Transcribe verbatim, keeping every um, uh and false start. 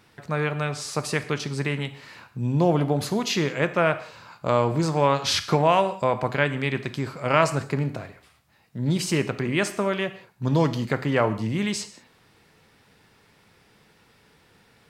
наверное, со всех точек зрения. Но в любом случае это вызвало шквал, по крайней мере, таких разных комментариев. Не все это приветствовали, многие, как и я, удивились.